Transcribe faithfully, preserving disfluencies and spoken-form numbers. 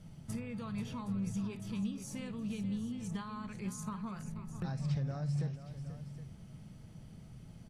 دانش آموزی تنیس روی میز در اصفهان از کلاس